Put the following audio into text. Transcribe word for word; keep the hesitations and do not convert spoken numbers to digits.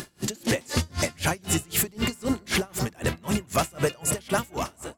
Das Bett entscheiden Sie sich für den gesunden Schlaf mit einem neuen Wasserbett aus der Schlafoase.